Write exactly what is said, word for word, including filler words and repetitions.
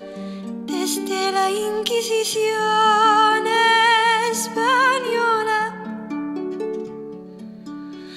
Desde la Inquisición española